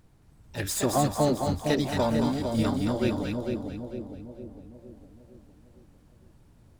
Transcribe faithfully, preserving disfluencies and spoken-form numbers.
Elle se rencontre en Californie et en Oregon.